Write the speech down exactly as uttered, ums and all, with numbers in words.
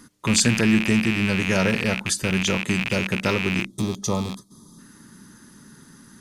Consente agli utenti di navigare e acquistare giochi dal catalogo di Electronic